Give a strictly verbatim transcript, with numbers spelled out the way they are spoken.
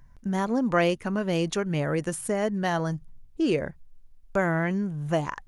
Madeline Bray come of age or marry the said Madeline here. Burn that.